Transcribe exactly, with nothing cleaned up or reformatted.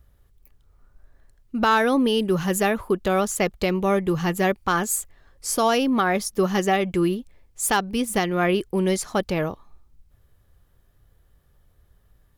বাৰ মে' দুহাজাৰ সোতৰ ছেপ্টেম্বৰ দুহাজাৰ পাঁচ ছয় মাৰ্চ দুহাজাৰ দুই ছাব্বিছ জানুৱাৰী ঊনৈছ শ তেৰ